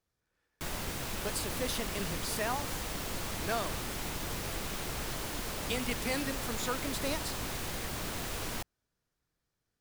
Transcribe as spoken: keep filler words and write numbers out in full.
But sufficient in himself? No. Independent from circumstance?